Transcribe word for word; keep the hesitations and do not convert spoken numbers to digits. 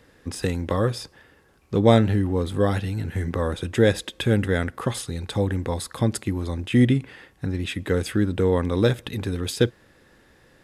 And seeing Boris, the one who was writing and whom Boris addressed turned round crossly and told him Bolkonsky was on duty and that he should go through the door on the left into the reception.